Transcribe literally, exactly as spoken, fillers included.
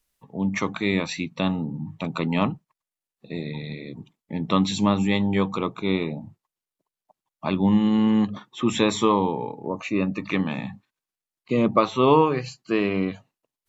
un choque así tan, tan cañón. Eh, entonces, más bien yo creo que algún suceso o accidente que me, que me pasó, este,